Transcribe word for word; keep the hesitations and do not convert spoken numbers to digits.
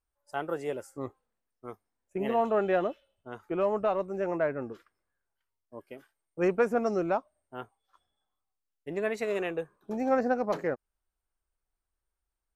Santro G L S single owner വണ്ടിയാണ്. Kilometre അറുപത്തഞ്ച് എങ്ങാണ്ടായിട്ടുണ്ട്. Okay, replacement ഒന്നുമില്ല. എഞ്ചിൻ കണ്ടീഷൻ എങ്ങനെയുണ്ട്? എഞ്ചിൻ കണ്ടീഷൻ ഒക്കെ പക്കയാണ്.